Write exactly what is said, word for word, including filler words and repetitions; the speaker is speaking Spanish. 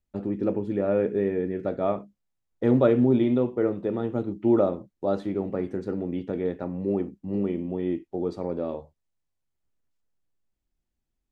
tuviste la posibilidad de, de venirte acá. Es un país muy lindo, pero en temas de infraestructura, puedo decir que es un país tercermundista que está muy, muy, muy poco desarrollado.